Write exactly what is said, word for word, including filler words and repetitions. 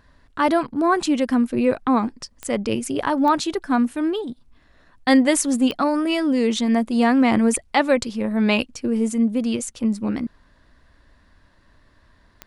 "I don't want you to come for your aunt," said Daisy. "I want you to come for me." And this was the only allusion that the young man was ever to hear her make to his invidious kinswoman.